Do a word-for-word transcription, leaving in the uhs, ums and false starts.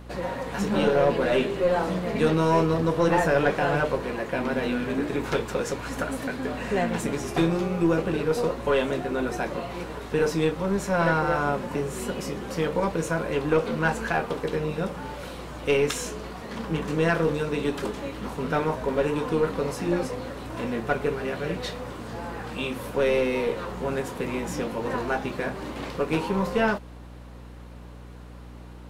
Así que yo grabo por ahí. Yo no, no, no podría sacar la cámara porque en la cámara y obviamente el trípode y todo eso cuesta bastante. Claro. Así que si estoy en un lugar peligroso, obviamente no lo saco. Pero si me pones a pensar, si, si me pongo a pensar, el blog más hardcore que he tenido es mi primera reunión de YouTube. Nos juntamos con varios youtubers conocidos en el Parque María Reich y fue una experiencia un poco traumática porque dijimos ya